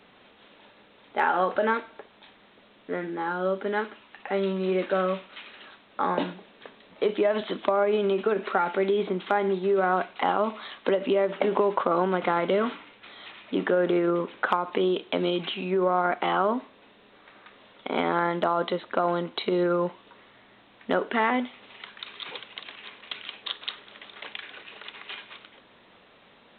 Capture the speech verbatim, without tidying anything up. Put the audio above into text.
that'll open up, then that'll open up, and you need to go, um, if you have Safari, you need to go to Properties and find the U R L, but if you have Google Chrome like I do, you go to Copy Image U R L, and I'll just go into Notepad,